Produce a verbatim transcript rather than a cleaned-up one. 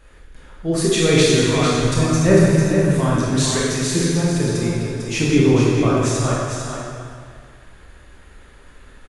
All situations requiring intense effort never finds a restricted physical activity should be avoided by this type.